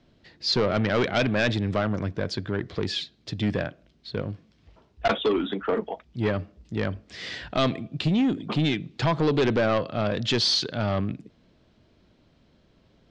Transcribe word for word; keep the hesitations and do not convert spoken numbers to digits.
So, I mean, I, I'd imagine an environment like that's a great place to do that. So, absolutely, it was incredible. Yeah, yeah. Um, can you can you talk a little bit about uh, just um,